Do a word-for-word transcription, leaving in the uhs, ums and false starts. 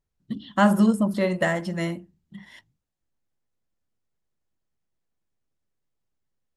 As duas são prioridade, né?